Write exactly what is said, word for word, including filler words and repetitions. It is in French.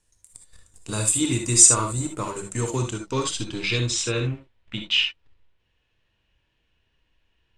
La ville est desservie par le bureau de poste de Jensen Beach.